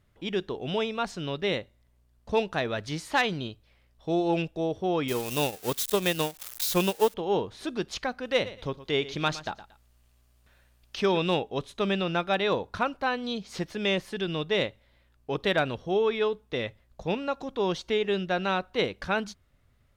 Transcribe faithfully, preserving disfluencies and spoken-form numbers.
いると思いますので、今回は実際に法音効法要のお勤めのその音をすぐ近くで取ってきました。今日のお勤めの流れを簡単に説明するので、お寺の法要ってこんなことをしているんだなって感じ